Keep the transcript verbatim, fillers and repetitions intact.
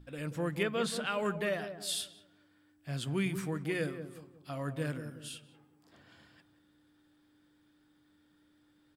and forgive us our debts, as we forgive our debtors.